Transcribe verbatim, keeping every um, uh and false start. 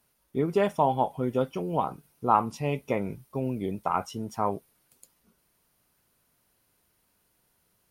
表姐放學去左中環纜車徑公園打韆鞦